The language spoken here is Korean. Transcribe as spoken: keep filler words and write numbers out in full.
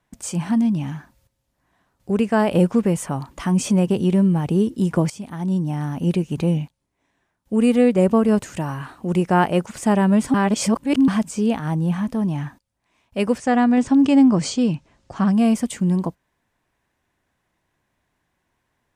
하지 하느냐. 우리가 애굽에서 당신에게 이른 말이 이것이 아니냐 이르기를 우리를 내버려 두라. 우리가 애굽 사람을 섬기지 아니하더냐. 애굽 사람을 섬기는 것이 광야에서 죽는 것